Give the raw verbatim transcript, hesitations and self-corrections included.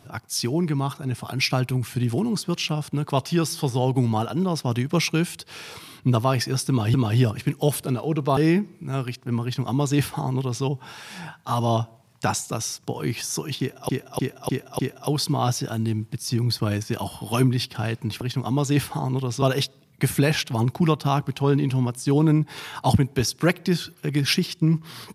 Aktion gemacht, eine Veranstaltung für die Wohnungswirtschaft, ne? Quartiersversorgung mal anders war die Überschrift. Und da war ich das erste Mal hier, mal hier. Ich bin oft an der Autobahn, ne, wenn wir Richtung Ammersee fahren oder so. Aber dass das bei euch solche Ausmaße annimmt, beziehungsweise auch Räumlichkeiten Richtung Ammersee fahren oder so, war da echt geflasht, war ein cooler Tag mit tollen Informationen, auch mit Best-Practice-Geschichten.